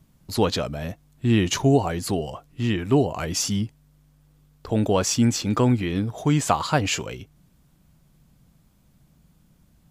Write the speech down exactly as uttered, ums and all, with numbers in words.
作者们日出而作，日落而息，通过辛勤耕耘挥洒汗水，